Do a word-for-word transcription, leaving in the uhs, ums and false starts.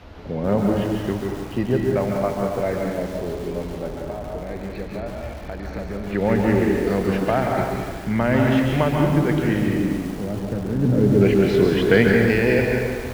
com ambos. Eu queria dar um passo atrás no nosso, no nosso bate-papo, né? A gente já está ali sabendo de onde ambos partem, mas uma dúvida que eu acho que a grande maioria das pessoas tem é